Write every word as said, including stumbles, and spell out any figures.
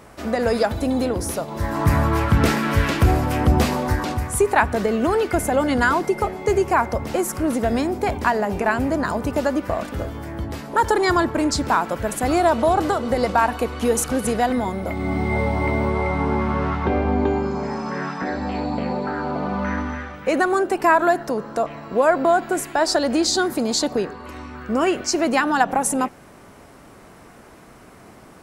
dello yachting di lusso. Si tratta dell'unico salone nautico dedicato esclusivamente alla grande nautica da diporto. Ma torniamo al Principato per salire a bordo delle barche più esclusive al mondo. E da Monte Carlo è tutto. Warboat Special Edition finisce qui. Noi ci vediamo alla prossima